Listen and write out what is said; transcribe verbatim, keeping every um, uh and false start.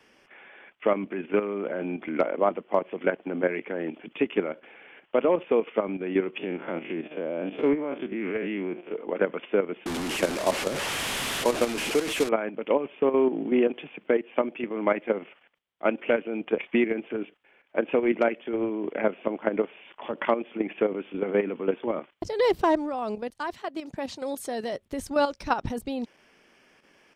from Brazil and other parts of Latin America in particular, but also from the European countries. Uh, so we want to be ready with whatever services we can offer, both on the spiritual line, but also we anticipate some people might have unpleasant experiences, and so we'd like to have some kind of counseling services available as well. I don't know if I'm wrong, but I've had the impression also that this World Cup has been